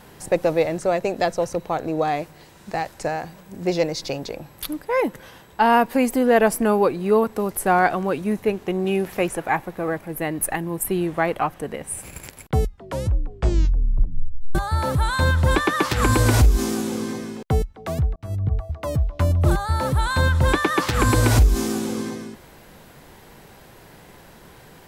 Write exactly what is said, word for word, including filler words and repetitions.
aspect of it. And so I think that's also partly why that uh, vision is changing. Okay. Uh, please do let us know what your thoughts are and what you think the new face of Africa represents, and we'll see you right after this.